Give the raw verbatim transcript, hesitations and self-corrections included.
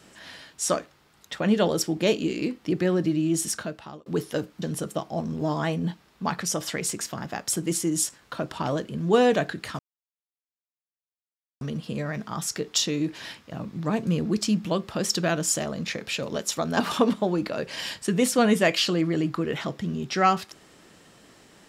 So twenty dollars will get you the ability to use this Copilot with the options of the online Microsoft three sixty-five app. So this is Copilot in Word. I could come in here and ask it to, you know, write me a witty blog post about a sailing trip. Sure, let's run that one while we go. So this one is actually really good at helping you draft